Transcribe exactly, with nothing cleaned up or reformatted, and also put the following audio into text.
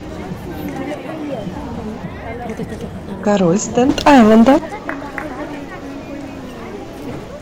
Король стенд Айленда.